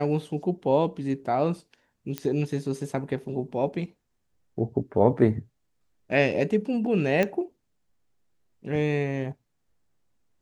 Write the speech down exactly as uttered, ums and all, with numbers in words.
alguns Funko Pops e tal. Não sei, não sei se você sabe o que é Funko Pop. Funko Pop? É, é tipo um boneco. É,